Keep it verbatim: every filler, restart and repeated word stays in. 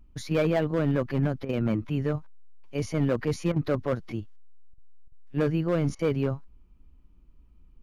Si hay algo en lo que no te he mentido, es en lo que siento por ti. Lo digo en serio,